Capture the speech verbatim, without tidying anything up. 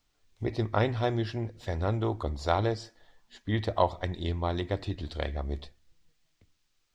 Mit dem Einheimischen Fernando González spielte auch ein ehemaliger Titelträger mit.